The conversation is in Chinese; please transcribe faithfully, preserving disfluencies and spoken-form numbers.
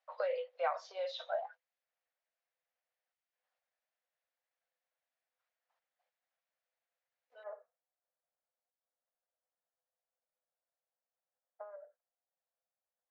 会聊些什么呀？嗯嗯